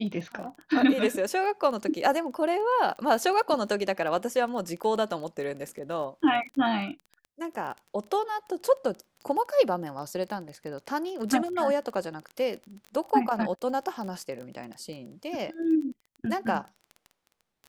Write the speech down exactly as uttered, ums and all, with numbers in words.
いいですか？あ、いいですよ。小学校の時、あ、でもこれは、まあ小学校の時だから私はもう時効だと思ってるんですけど、はいはい。なんか大人とちょっと細かい場面は忘れたんですけど、他人、自分の親とかじゃなくて、どこかの大人と話してるみたいなシーンで、なんか